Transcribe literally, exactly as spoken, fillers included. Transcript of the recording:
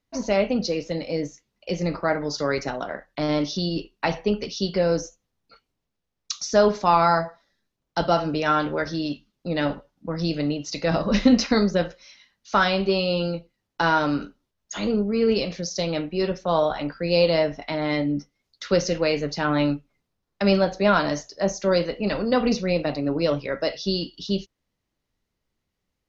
to say, I think Jason is is an incredible storyteller, and he, I think that he goes so far above and beyond where he, you know, where he even needs to go in terms of finding, um, finding really interesting and beautiful and creative and twisted ways of telling. I mean, let's be honest, a story that, you know, nobody's reinventing the wheel here, but he he